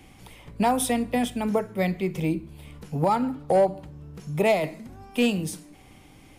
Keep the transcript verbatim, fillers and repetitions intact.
Now sentence number twenty-three. One of great kings